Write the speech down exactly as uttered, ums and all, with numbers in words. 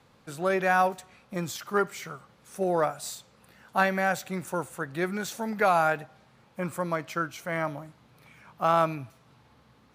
is laid out in Scripture for us. I am asking for forgiveness from God and from my church family. Um,